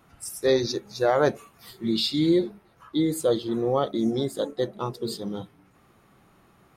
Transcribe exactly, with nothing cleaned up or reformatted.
J'arrête de réfléchir. Il s'agenouilla et mit sa tête entre ses mains.